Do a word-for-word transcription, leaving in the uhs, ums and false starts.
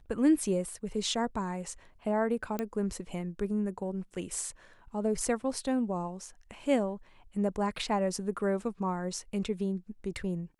But Lynceus, with his sharp eyes, had already caught a glimpse of him bringing the golden fleece, although several stone walls, a hill, and the black shadows of the grove of Mars intervened between.